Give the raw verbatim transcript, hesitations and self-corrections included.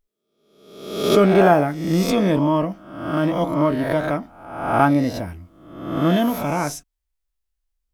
John Gilala nyiso mier moro mane ok mor gi kaka bang'e ne chalo. Noneno faras